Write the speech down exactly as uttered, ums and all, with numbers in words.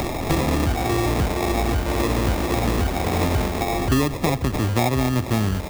The edge process is right around the corner.